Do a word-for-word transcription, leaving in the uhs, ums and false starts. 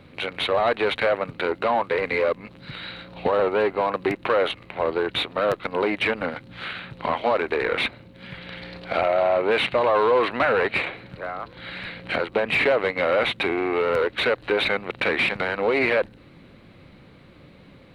And so I just haven't uh, gone to any of them where they're going to be present, whether it's American Legion or, or what it is. Uh, this fellow Rosemerick yeah. has been shoving us to uh, accept this invitation, and we had